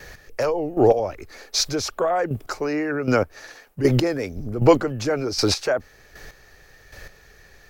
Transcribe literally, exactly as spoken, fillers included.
El Roi. It's described clear in the beginning, the book of Genesis, chapter